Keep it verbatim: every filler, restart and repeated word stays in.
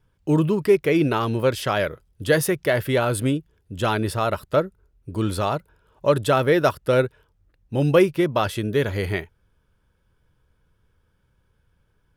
اردو کے کئی نامور شاعر جیسے کیفی اعظمی، جاں نثار اختر، گلزار اور جاوید اختر ممبئی کے باشندے رہے ہیں۔